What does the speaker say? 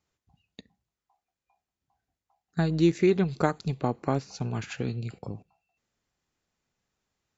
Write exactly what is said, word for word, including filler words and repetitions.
найди фильм как не попасться мошеннику